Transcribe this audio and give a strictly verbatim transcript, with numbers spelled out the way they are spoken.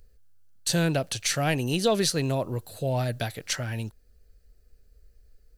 turned up to training. He's obviously not required back at training.